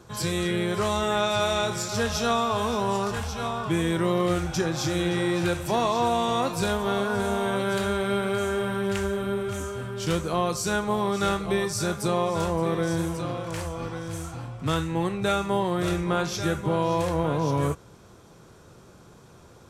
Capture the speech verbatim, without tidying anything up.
زیر از چشان بیرون کشید فاطمه، شد آسمونم بی ستاره، من موندم و این مشک پار.